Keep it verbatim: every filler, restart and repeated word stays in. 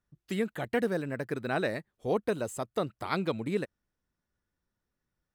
சுத்தியும் கட்டட வேலை நடக்கறதுனால ஹோட்டல்ல சத்தம் தாங்க முடியல.